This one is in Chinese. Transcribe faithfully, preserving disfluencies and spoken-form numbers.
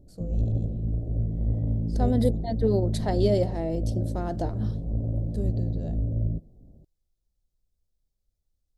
所以他们这边就产业也还挺发达。对对对。